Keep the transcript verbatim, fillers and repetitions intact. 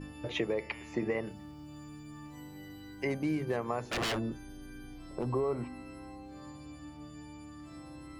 هاتشباك سيدان إبيزا مثلا جولف